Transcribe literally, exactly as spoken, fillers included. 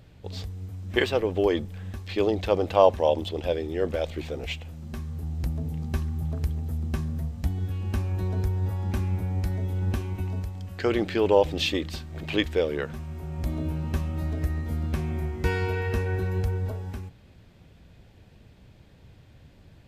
Here's how to avoid peeling tub and tile problems when having your bath refinished. Coating peeled off in sheets, complete failure.